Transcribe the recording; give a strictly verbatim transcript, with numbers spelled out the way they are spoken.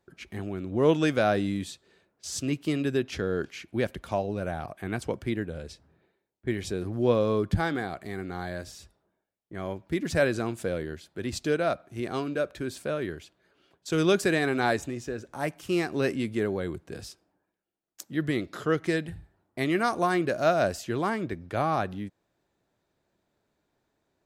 And when worldly values sneak into the church, we have to call that out. And that's what Peter does. Peter says, whoa, time out, Ananias. You know, Peter's had his own failures, but he stood up. He owned up to his failures. So he looks at Ananias and he says, I can't let you get away with this. You're being crooked, and you're not lying to us. You're lying to God. You